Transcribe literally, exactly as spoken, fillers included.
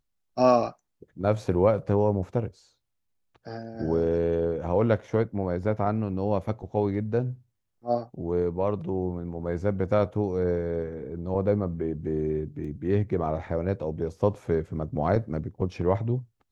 اه. في نفس الوقت هو مفترس. اه. وهقول لك شوية مميزات عنه، ان هو فكه قوي جدا. اه. وبرضه من المميزات بتاعته آه، ان هو دايما بي بي بي بيهجم على الحيوانات او بيصطاد في في مجموعات، ما بيكونش لوحده.